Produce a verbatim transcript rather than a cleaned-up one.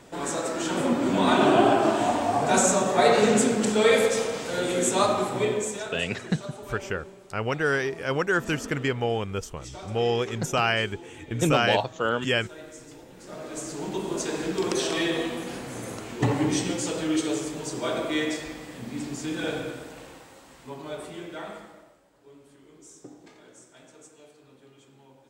Ersatzbeschaffer Nummer an, dass es auch weiterhin so gut läuft. Wie gesagt, wir freuen uns sehr. Thing. For sure. I wonder. I wonder if there's going to be a mole in this one. A mole inside, inside. In the law firm. Yeah. Das zu hundert Prozent hinter uns stehen und wünschen uns natürlich, dass es immer so weitergeht. In diesem Sinne nochmal vielen Dank und für uns als Einsatzkräfte natürlich immer.